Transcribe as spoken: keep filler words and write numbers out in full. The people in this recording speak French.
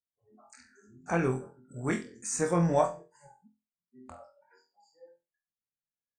Allô, oui, c'est re-moi.